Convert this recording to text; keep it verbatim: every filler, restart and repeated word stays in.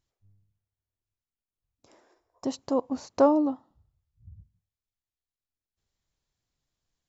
ты что устала